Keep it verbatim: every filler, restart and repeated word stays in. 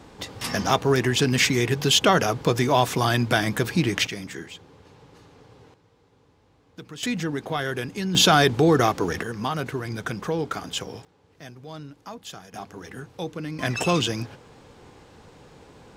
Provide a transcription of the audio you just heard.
and operators initiated the startup of the offline bank of heat exchangers. The procedure required an inside board operator monitoring the control console and one outside operator opening and closing